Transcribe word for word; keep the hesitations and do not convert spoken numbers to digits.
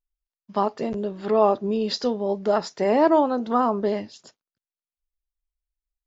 Wat yn de wrâld miensto wol datst dêr oan it dwaan bist?